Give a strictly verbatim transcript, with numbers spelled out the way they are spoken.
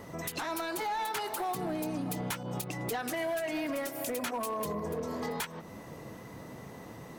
Amanda me coming, ya me worry me free more.